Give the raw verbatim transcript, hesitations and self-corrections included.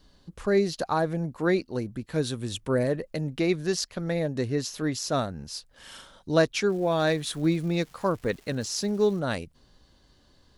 praised Ivan greatly because of his bread and gave this command to his three sons: "Let your wives weave me a carpet in a single night."